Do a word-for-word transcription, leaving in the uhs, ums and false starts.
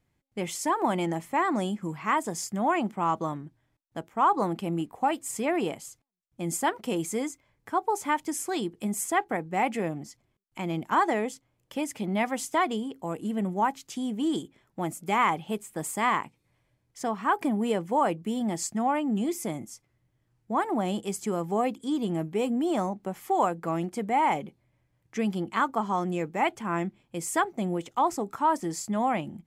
There's someone in the family who has a snoring problem. The problem can be quite serious. In some cases, couples have to sleep in separate bedrooms, and in others, kids can never study or even watch T V once dad hits the sack. So how can we avoid being a snoring nuisance? One way is to avoid eating a big meal before going to bed. Drinking alcohol near bedtime is something which also causes snoring.